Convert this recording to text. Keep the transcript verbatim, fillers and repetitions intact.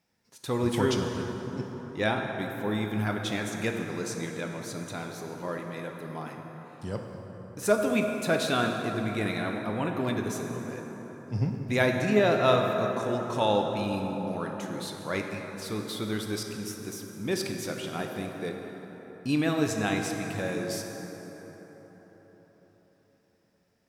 It's totally true. Yeah, before you even have a chance to get them to listen to your demos, sometimes they'll have already made up their mind. Yep. Something we touched on at the beginning, and I, I want to go into this a little bit. Mm-hmm. The idea of a cold call being more intrusive, right? So, so there's this this misconception, I think, that email is nice because